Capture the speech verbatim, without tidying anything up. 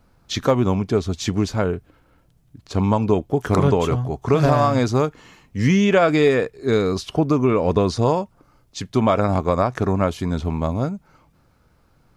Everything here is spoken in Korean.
집값이 너무 뛰어서 집을 살 전망도 없고 결혼도 그렇죠. 어렵고 그런 네. 상황에서 유일하게 소득을 얻어서 집도 마련하거나 결혼할 수 있는 전망은